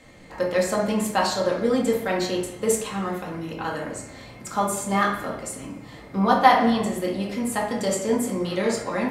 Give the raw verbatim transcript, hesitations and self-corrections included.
But there's something special that really differentiates this camera from the others. It's called snap focusing. And what that means is that you can set the distance in meters or in